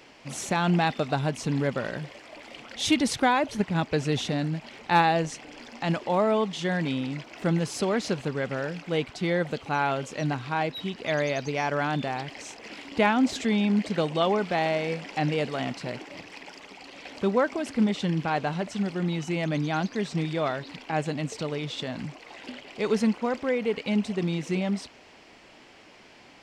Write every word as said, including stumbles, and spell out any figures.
sound map of the Hudson River. She describes the composition as an oral journey from the source of the river, Lake Tear of the Clouds, in the high peak area of the Adirondacks, downstream to the lower bay and the Atlantic. The work was commissioned by the Hudson River Museum in Yonkers, New York, as an installation. It was incorporated into the museum's